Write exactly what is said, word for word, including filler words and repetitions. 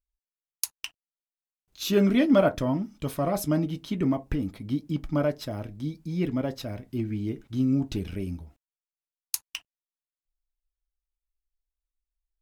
Chieng' rieny maratong' to faras manigi kido ma pink gi ip marachar gi yier marachar e wiye gi ng'ute ringo.